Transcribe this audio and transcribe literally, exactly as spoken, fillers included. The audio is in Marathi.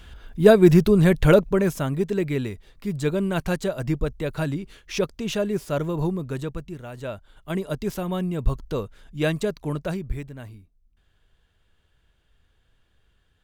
या विधीतून हे ठळकपणे सांगितले गेले की जगन्नाथाच्या अधिपत्याखाली शक्तिशाली सार्वभौम गजपती राजा आणि अतिसामान्य भक्त यांच्यात कोणताही भेद नाही.